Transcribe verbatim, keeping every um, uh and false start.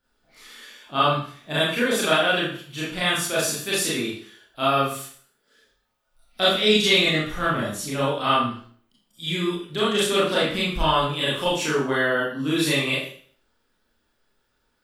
Um, and I'm curious about other Japan specificity of, of aging and impermanence. You know, um, you don't just go to play ping pong in a culture where losing